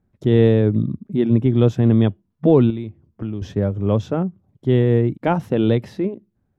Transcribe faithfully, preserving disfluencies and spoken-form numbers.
Και η ελληνική γλώσσα είναι μια πολύ πλούσια γλώσσα και κάθε λέξη